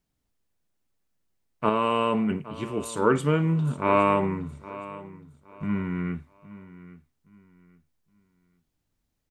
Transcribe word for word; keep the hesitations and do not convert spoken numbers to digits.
Um, an evil swordsman? Um, hmm.